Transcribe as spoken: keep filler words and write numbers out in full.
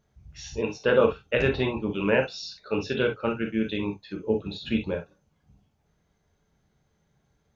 Instead of editing Google Maps, consider contributing to OpenStreetMap.